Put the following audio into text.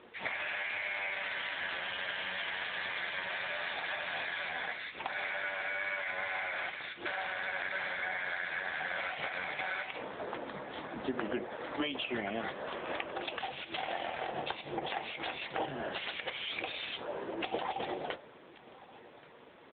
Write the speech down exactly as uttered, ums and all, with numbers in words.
Did a good reach around.